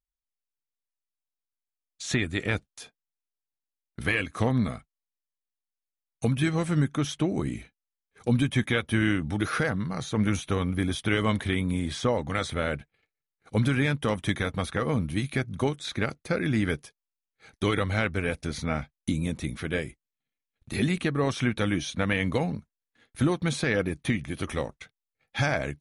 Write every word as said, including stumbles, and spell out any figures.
C D ett. Välkomna. Om du har för mycket att stå i, om du tycker att du borde skämmas om du en stund ville ströva omkring i sagornas värld, om du rent av tycker att man ska undvika ett gott skratt här i livet, då är de här berättelserna ingenting för dig. Det är lika bra att sluta lyssna med en gång. För låt mig säga det tydligt och klart. Här